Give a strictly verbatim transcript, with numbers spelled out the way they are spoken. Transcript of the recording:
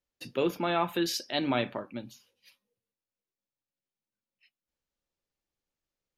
to both my office and my apartment.